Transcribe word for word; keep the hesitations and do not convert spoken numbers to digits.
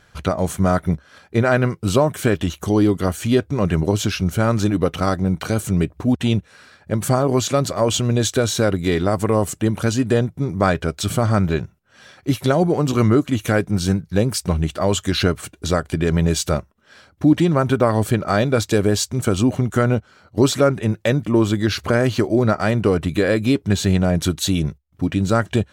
aufmerken. In einem sorgfältig choreografierten und im russischen Fernsehen übertragenen Treffen mit Putin empfahl Russlands Außenminister Sergei Lawrow dem Präsidenten, weiter zu verhandeln. »Ich glaube, unsere Möglichkeiten sind längst noch nicht ausgeschöpft«, sagte der Minister. Putin wandte daraufhin ein, dass der Westen versuchen könne, Russland in endlose Gespräche ohne eindeutige Ergebnisse hineinzuziehen. Putin sagte,